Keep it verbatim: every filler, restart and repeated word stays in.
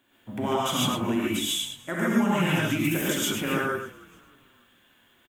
blocks on police. Everyone has defects of character.